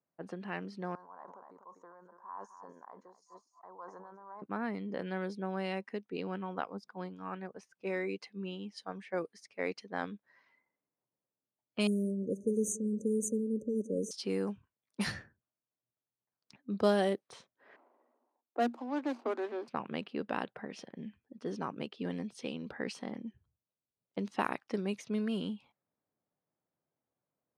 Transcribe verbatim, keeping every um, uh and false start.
sometimes knowing what I put people through in the past, and I just I wasn't in the right mind, and there was no way I could be when all that was going on. It was scary to me, so I'm sure it was scary to them. And if you're listening to this, I want to apologize to you. But bipolar disorder does not make you a bad person. It does not make you an insane person. In fact, it makes me me.